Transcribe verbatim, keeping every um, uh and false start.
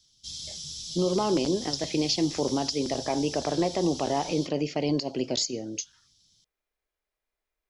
Normalment es defineixen formats d'intercanvi que permeten operar entre diferents aplicacions.